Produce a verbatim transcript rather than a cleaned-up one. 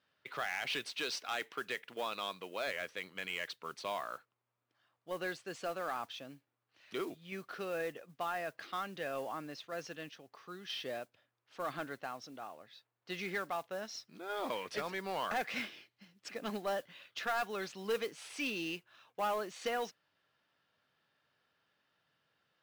crash. It's just I predict one on the way. I think many experts are. Well, there's this other option. Ooh. You could buy a condo on this residential cruise ship for one hundred thousand dollars. Did you hear about this? No, tell it's, me more. Okay. It's going to let travelers live at sea while it sails